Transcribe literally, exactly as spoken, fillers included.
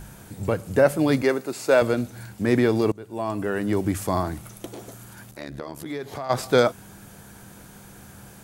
But definitely give it to seven, maybe a little bit longer, and you'll be fine. And don't forget pasta.